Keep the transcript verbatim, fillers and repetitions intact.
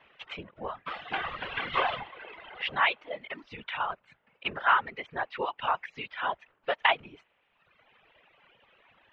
zehn Uhr. Schneiten im Südharz. Im Rahmen des Naturparks Südharz wird eine